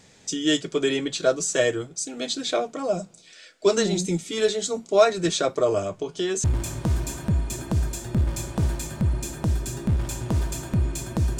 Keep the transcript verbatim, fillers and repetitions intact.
que poderia me tirar do sério. Eu simplesmente deixava pra lá. Quando a gente tem filho, a gente não pode deixar pra lá, porque...